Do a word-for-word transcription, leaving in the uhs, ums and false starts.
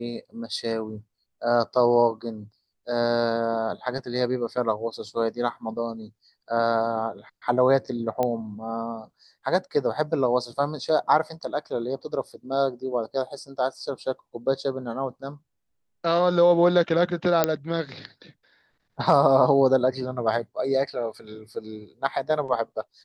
ايه مشاوي، آه طواجن، آه الحاجات اللي هي بيبقى فيها لغوصة شوية دي، لحمة ضاني، آه حلويات اللحوم، آه حاجات كده. بحب اللغوصة، فاهم؟ شا- عارف انت الأكلة اللي هي بتضرب في دماغك دي، وبعد كده تحس انت عايز تشرب شاي، كوباية شاي بالنعناع وتنام. اه، اللي هو بقول لك الاكل طلع على دماغي. آه هو ده الأكل اللي أنا بحبه. أي أكلة في ال... في الناحية دي أنا بحبها.